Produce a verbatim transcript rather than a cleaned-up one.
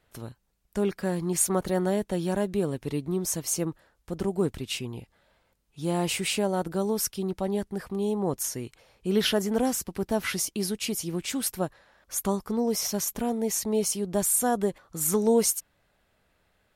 Только, несмотря на это, я робела перед ним совсем по другой причине. Я ощущала отголоски непонятных мне эмоций, и лишь один раз, попытавшись изучить его чувства, столкнулась со странной смесью досады, злость.